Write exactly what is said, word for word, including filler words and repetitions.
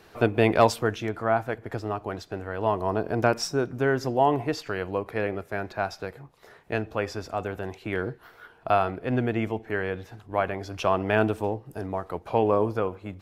than being elsewhere geographic, because I'm not going to spend very long on it, and that's that there's a long history of locating the fantastic in places other than here. Um, in the medieval period, writings of John Mandeville and Marco Polo, though he